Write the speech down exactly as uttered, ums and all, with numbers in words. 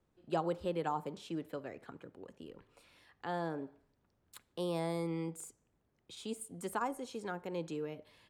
y'all would hit it off and she would feel very comfortable with you. Um, and she decides that she's not going to do it.